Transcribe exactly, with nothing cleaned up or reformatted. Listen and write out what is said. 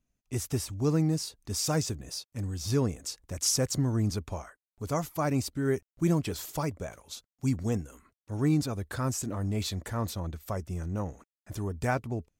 It's this willingness, decisiveness, and resilience that sets Marines apart. With our fighting spirit, we don't just fight battles, we win them. Marines are the constant our nation counts on to fight the unknown. And through adaptable